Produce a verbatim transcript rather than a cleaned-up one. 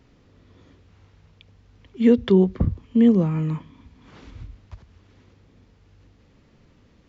ютуб милана